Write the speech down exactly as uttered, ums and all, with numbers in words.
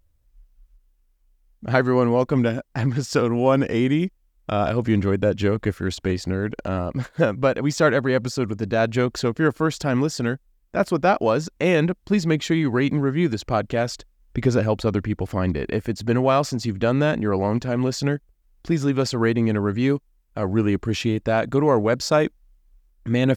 Hi, everyone. Welcome to episode one eighty. Uh, I hope you enjoyed that joke if you're a space nerd. Um, but we start every episode with a dad joke. So if you're a first-time listener, that's what that was. And please make sure you rate and review this podcast because it helps other people find it. If it's been a while since you've done that and you're a long-time listener, please leave us a rating and a review. I really appreciate that. Go to our website, manif